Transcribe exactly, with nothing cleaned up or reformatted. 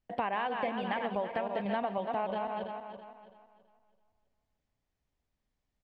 Parado, terminava, voltava, terminava, voltava.